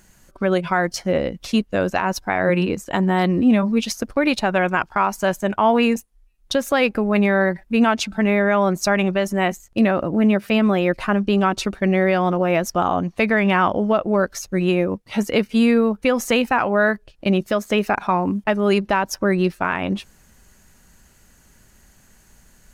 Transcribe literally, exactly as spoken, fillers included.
really hard to keep those as priorities. And then, you know, we just support each other in that process. And always, just like when you're being entrepreneurial and starting a business, you know, when you're family, you're kind of being entrepreneurial in a way as well and figuring out what works for you. Because if you feel safe at work and you feel safe at home, I believe that's where you find